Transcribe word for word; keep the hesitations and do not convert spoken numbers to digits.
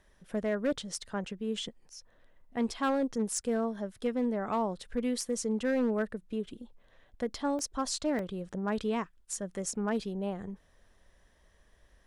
for their richest contributions, and talent and skill have given their all to produce this enduring work of beauty that tells posterity of the mighty acts of this mighty man.